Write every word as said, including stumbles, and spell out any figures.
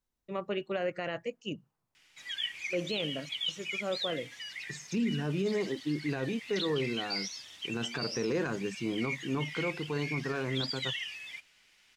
última película de Karate Kid, Leyendas, no sé si tú sabes cuál es. Sí, la vi, en- la vi, pero en las, en las carteleras de cine. No, no creo que pueda encontrarla en una plataforma.